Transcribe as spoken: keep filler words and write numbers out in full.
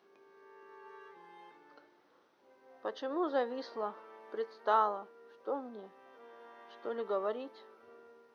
Почему зависла, предстала? Что мне, что ли, говорить?